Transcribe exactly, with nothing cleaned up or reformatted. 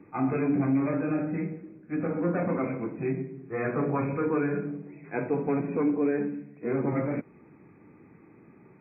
আন্তরিক ধন্যবাদ জানাচ্ছি, কৃতজ্ঞতা প্রকাশ করছি যে এত কষ্ট করে এত পরিশ্রম করে এরকম একটা